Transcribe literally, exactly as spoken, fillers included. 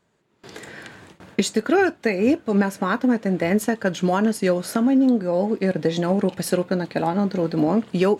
Iš tikrųjų taip, mes matome tendenciją, kad žmonės jau sąmoningiau ir dažniau pasirūpina kelionių draudimu, jau